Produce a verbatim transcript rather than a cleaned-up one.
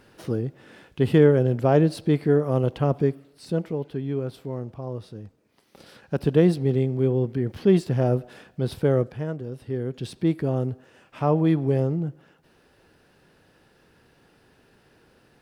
to hear an invited speaker on a topic central to U S foreign policy. At today's meeting, we will be pleased to have Miz Farah Pandith here to speak on how we win